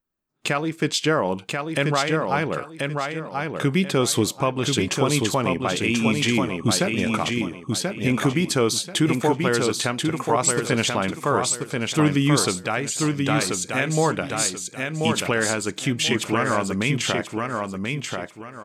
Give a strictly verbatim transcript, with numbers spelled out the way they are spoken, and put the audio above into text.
Callie Fitzgerald, Callie and Fitzgerald, Ryan Eiler, and Ryan Eiler. Cubitos was published Cubitos in twenty twenty by A E G, who sent me a copy. In Cubitos, two to four players attempt to cross the finish line first through the use of dice, through the use of and more dice. Each player has a cube-shaped runner on the main track. Runner on the main track.